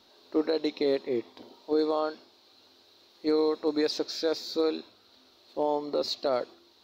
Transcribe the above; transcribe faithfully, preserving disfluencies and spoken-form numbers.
to dedicate it. We want you to be successful from the start.